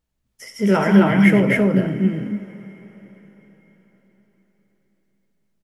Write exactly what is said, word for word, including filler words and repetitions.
是老人老人受受的，嗯。